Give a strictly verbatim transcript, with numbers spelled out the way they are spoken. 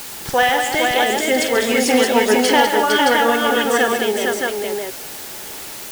plastic, and since we're using it over Teflon, we're going to need something that's